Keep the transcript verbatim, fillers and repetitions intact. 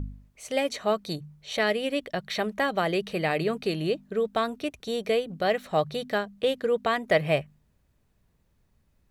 Sledge hockey शारीरिक अक्षमता वाले खिलाड़ियों के लिए रूपांकित की गई बर्फ हॉकी का एक रूपांतर है।